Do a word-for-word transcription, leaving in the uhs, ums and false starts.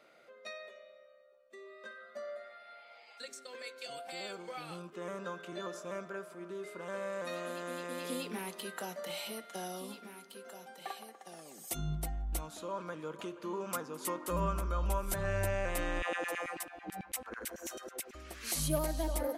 Entendam que eu sempre fui de frente. Heat Mac, you got the hit though. Heat Mac, you got the hit though. Não sou melhor que tu, mas eu só tô no meu momento. Jorda